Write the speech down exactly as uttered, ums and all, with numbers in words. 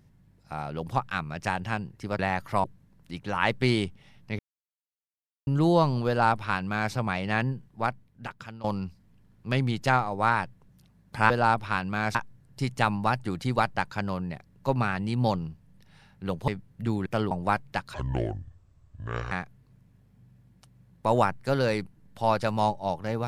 หลวงพ่ออ่ำอาจารย์ท่านที่วัดแลครอบอีกหลายปีล่วงเวลาผ่านมาสมัยนั้นวัดดักขนนไม่มีเจ้าอาวาสพระเวลาผ่านมาที่จำวัดอยู่ที่วัดดักขนนเนี่ยก็มานิมนต์หลวงพ่อดูตลวงวัดดักขนนนะฮะประวัติก็เลยพอจะมองออกได้ว่า